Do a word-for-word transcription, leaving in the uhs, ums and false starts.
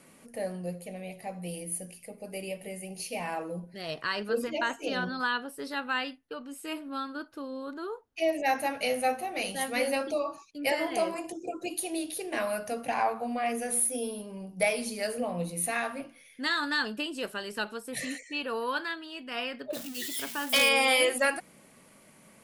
Lutando aqui na minha cabeça, o que que eu poderia presenteá-lo. É, aí você Porque passeando assim, lá, você já vai observando tudo exata, exatamente, para mas ver o eu que tô, te eu não tô interessa. muito pro piquenique não, eu tô pra algo mais assim, dez dias longe, sabe? Não, não, entendi. Eu falei só que você se inspirou na minha ideia do piquenique para fazer. É, exatamente.